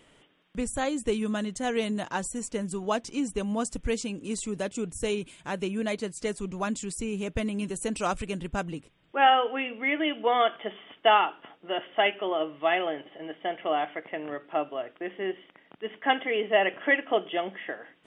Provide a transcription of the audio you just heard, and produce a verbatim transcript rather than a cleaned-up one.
Besides the humanitarian assistance, what is the most pressing issue that you would say uh, the United States would want to see happening in the Central African Republic? Well, we really want to stop the cycle of violence in the Central African Republic. This is this country is at a critical juncture.